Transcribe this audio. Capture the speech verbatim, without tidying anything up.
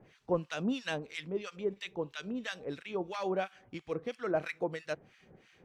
contaminan el medio ambiente, contaminan el río Guaura y, por ejemplo, las recomendaciones